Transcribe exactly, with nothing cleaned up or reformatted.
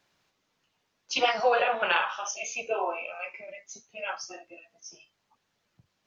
Ti'n anghywir am hwnna achos es i ddoe a mae'n cymryd tipyn o amser i gyrraedd y tŷ.